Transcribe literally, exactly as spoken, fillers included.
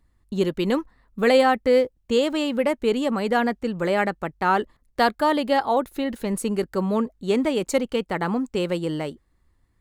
இருப்பினும், விளையாட்டு தேவையை விட பெரிய மைதானத்தில் விளையாடப்பட்டால், தற்காலிக அவுட்ஃபீல்ட் ஃபென்சிங்கிற்கு முன் எந்த எச்சரிக்கைத் தடமும் தேவையில்லை.